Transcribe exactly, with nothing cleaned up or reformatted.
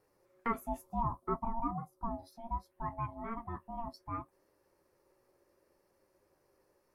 Asistió a programas conducidos por Bernardo Neustadt.